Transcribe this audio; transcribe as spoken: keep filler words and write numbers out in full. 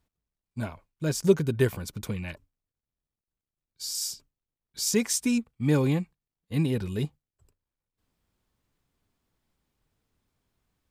Now, let's look at the difference between that. S- sixty million in Italy